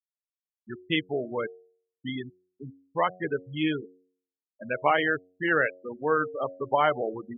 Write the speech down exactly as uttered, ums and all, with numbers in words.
your people would be instructed of you, and that by your Spirit, the words of the Bible would be